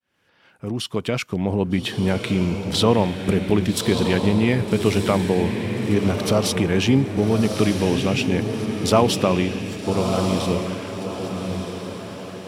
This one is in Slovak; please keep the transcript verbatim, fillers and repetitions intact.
Rusko ťažko mohlo byť nejakým vzorom pre politické zriadenie, pretože tam bol jednak cársky režim, pôvodne, ktorý bol značne zaostalý v porovnaní so